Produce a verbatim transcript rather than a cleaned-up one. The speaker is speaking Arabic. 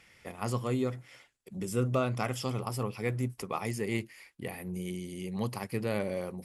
يعني عايز اغير. بالذات بقى انت عارف شهر العسل والحاجات دي بتبقى عايزه ايه، يعني متعه كده